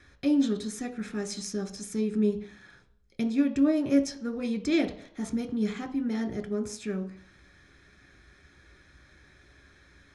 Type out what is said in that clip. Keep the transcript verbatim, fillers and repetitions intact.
angel to sacrifice yourself to save me. And your doing it the way you did has made me a happy man at one stroke.